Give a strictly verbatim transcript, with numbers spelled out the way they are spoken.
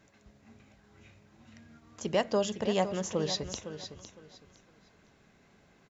тебя тоже приятно слышать